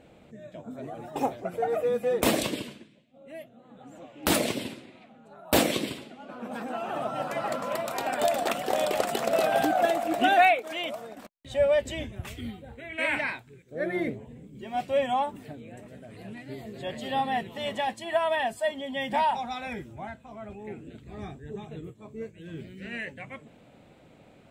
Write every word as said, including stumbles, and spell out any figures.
Chưa hết chi? Cái gì? Chỉ mà tôi nó. Chờ chi đâu mẹ? Tiền chờ chi đâu mẹ? Xây như nhảy tha. Thao ra đây. Thao ra đồng hồ. À, để thao để lướt qua kia. Ừ. Đập.